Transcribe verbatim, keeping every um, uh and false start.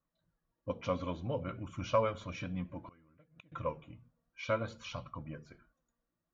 "Podczas rozmowy usłyszałem w sąsiednim pokoju lekkie kroki, szelest szat kobiecych."